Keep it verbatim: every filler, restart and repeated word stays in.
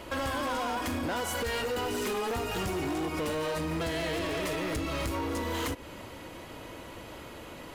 una stella sola tu con me.